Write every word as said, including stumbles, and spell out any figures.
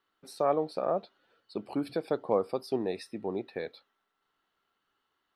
Zahlungsart, so prüft der Verkäufer zunächst die Bonität.